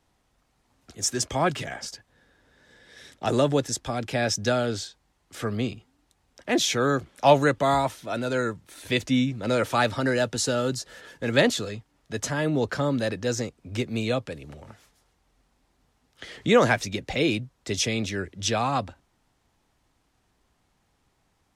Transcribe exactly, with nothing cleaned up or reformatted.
It's this podcast. I love what this podcast does for me. And sure, I'll rip off another fifty, another five hundred episodes, and eventually the time will come that it doesn't get me up anymore. You don't have to get paid to change your job.